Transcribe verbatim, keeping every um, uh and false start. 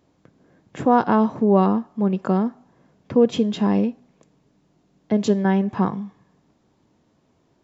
Chua Ah Huwa Monica Toh Chin Chye and Jernnine Pang